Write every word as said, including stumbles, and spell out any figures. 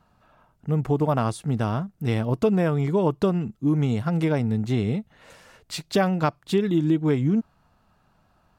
보도가 나왔습니다. 네, 어떤 내용이고 어떤 의미, 한계가 있는지 직장 갑질 일이구의 윤